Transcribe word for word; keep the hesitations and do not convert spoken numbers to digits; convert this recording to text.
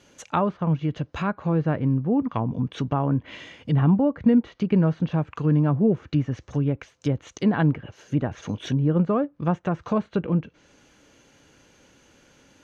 ausrangierte Parkhäuser in Wohnraum umzubauen. In Hamburg nimmt die Genossenschaft Gröninger Hof dieses Projekt jetzt in Angriff. Wie das funktionieren soll, was das kostet und